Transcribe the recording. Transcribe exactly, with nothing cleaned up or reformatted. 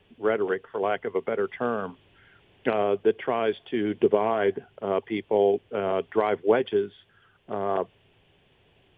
rhetoric, for lack of a better term, uh, that tries to divide uh, people, uh, drive wedges uh,